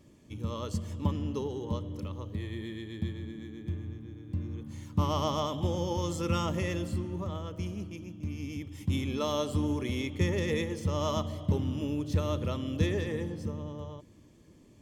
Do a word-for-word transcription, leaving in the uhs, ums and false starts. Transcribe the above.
Jaz mandò a traer Amos Rahel su Habib y la su riqueza con mucha grandeza